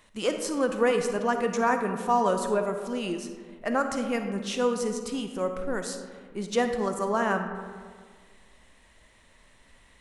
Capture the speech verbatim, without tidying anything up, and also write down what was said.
The insolent race that like a dragon follows whoever flees, and unto him that shows his teeth or purse is gentle as a lamb.